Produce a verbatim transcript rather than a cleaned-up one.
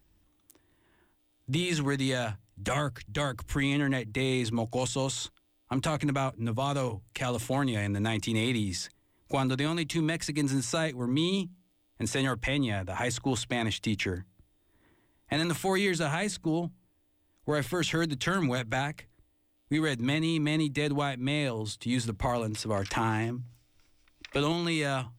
These were the uh, dark, dark pre-internet days, mocosos. I'm talking about Novato, California in the nineteen eighties, cuando the only two Mexicans in sight were me and Senor Peña, the high school Spanish teacher. And in the four years of high school, where I first heard the term wetback, we read many, many dead white males, to use the parlance of our time. But only uh,